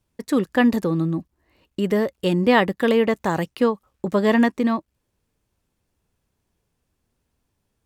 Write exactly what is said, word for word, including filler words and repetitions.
കുറച്ച് ഉത്കണ്ഠ തോന്നുന്നു. ഇത് എൻറെ അടുക്കളയുടെ തറയ്ക്കോ ഉപകരണത്തിനോ